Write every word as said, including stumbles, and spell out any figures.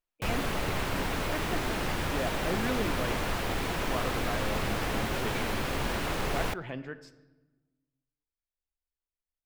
And yeah, I really like a lot of the dialogue in this conversation. Doctor Hendricks